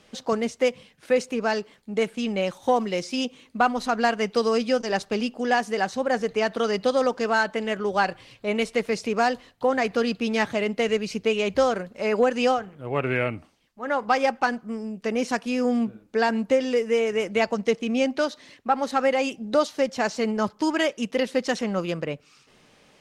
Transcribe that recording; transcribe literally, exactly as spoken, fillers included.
con este Festival de Cine Homeless, y vamos a hablar de todo ello, de las películas, de las obras de teatro, de todo lo que va a tener lugar en este festival, con Aitor Ipiña, gerente de Visitegui. Aitor, eguerdión. Eguerdión. Bueno, vaya, pan, tenéis aquí un plantel de, de, de acontecimientos. Vamos a ver, hay dos fechas en octubre y tres fechas en noviembre.